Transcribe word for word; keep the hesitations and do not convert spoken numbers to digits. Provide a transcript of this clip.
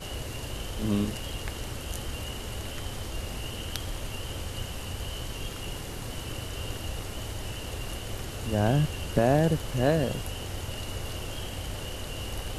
Mhm. यार, पैर है।